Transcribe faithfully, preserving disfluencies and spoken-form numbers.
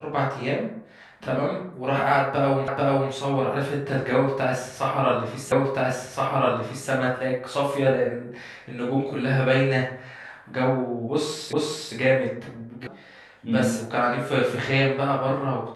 أربع أيام. تمام. وراح قاعد بقى وم- بقى ومصور، عارف انت الجو بتاع الصحراء اللي في الجو بتاع الصحراء اللي في السماء تلاقيك صافية لأن النجوم كلها باينة. جو بص بص جامد. بس امم. وكان عليه في في خيم بقى بره.